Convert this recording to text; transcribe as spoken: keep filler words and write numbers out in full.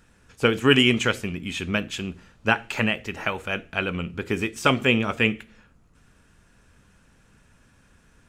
So it's really interesting that you should mention that connected health element, because it's something I think